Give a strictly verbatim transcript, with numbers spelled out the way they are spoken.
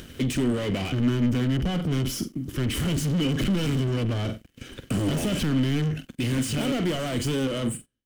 into a robot. And then during the apocalypse, French fries and milk come out of the robot. Oh. That's not Terminator. Yeah, that's that might be alright, because uh,